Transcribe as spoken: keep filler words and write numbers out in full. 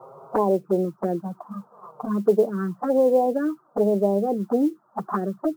तारीख से मिल जाता है। तो यहाँ पे जो आंसर हो जाएगा वो हो जाएगा डी अठारह सौ